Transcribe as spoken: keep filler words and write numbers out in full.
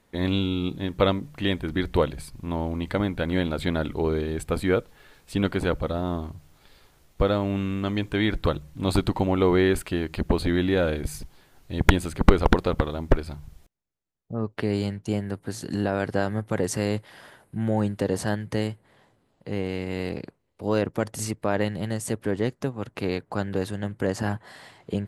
en- en- para clientes virtuales, no únicamente a nivel nacional o de esta ciudad, sino que sea para, para un ambiente virtual. No sé tú cómo lo ves, qué, qué posibilidades eh, piensas que puedes aportar para la empresa. Ok, entiendo. Pues la verdad me parece muy interesante eh, poder participar en, en este proyecto porque cuando es una empresa